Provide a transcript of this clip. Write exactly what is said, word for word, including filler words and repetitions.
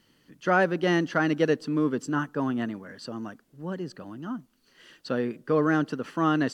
drive again, trying to get it to move. It's not going anywhere. So I'm like, what is going on? So I go around to the front. I